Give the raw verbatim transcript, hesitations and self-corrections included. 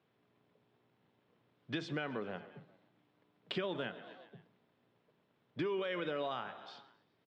dismember them, kill them, do away with their lives.